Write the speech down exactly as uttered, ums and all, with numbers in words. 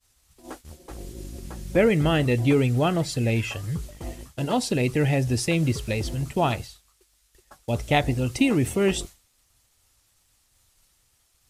Bear in mind that during one oscillation, an oscillator has the same displacement twice. What capital T refers